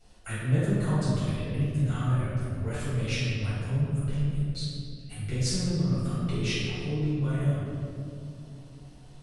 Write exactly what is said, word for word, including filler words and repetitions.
I'd never contemplated anything higher than a reformation of my own opinions, and basing them on a foundation wholly my own.